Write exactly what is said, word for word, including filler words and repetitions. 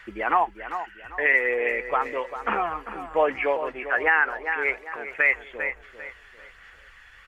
no, no, no. Eh, quando un po' il gioco di Italiano, che confesso